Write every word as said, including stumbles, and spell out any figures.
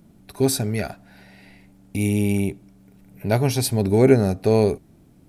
Tko sam ja? I nakon što sam odgovorio na to,